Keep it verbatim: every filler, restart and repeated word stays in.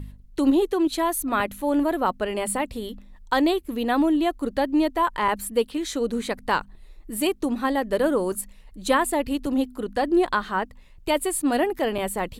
तुम्ही तुमच्या स्मार्टफोनवर वापरण्यासाठी अनेक विनामूल्य कृतज्ञता ॲप्स देखील शोधू शकता, जे तुम्हाला दररोज ज्यासाठी तुम्ही कृतज्ञ आहात त्याचे स्मरण करण्यासाठी